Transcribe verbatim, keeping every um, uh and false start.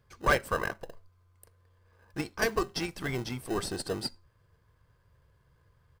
right from Apple. The iBook G three and G four systems